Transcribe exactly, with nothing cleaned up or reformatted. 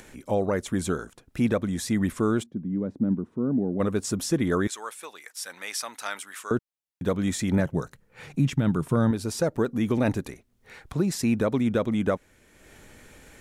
All rights reserved. P W C refers to the U S member firm or one of its subsidiaries or affiliates and may sometimes refer to the P W C network. Each member firm is a separate legal entity. Please see w w w